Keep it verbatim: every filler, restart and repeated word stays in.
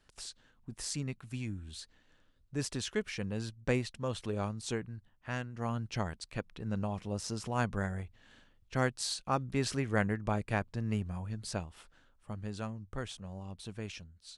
with scenic views. This description is based mostly on certain hand-drawn charts kept in the Nautilus's library, charts obviously rendered by Captain Nemo himself from his own personal observations.